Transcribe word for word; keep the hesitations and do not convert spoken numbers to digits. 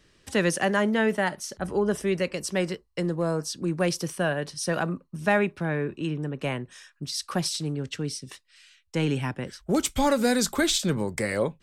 And I know that of all the food that gets made in the world, we waste a third. So I'm very pro eating them again. I'm just questioning your choice of daily habit. Which part of that is questionable, Gail?